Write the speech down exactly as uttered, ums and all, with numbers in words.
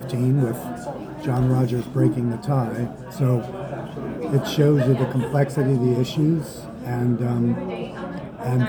with John Rogers breaking the tie. So it shows you the complexity of the issues and um, and